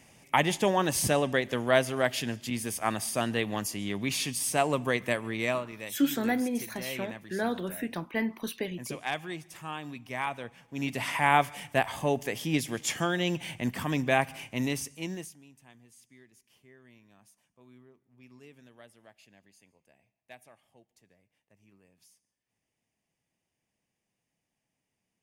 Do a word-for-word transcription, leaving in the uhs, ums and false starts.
I just don't want to celebrate the resurrection of Jesus on a Sunday once a year. We should celebrate that reality that Sous son administration, l'ordre fut en pleine prospérité. And so every time we gather, we need to have that hope that he is returning and coming back. And this, in this meantime, his Spirit is carrying us. But we re- we live in the resurrection every single day. That's our hope today, that he lives.